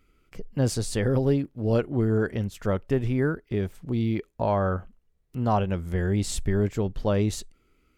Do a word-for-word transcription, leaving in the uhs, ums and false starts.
necessarily what we're instructed here if we are not in a very spiritual place.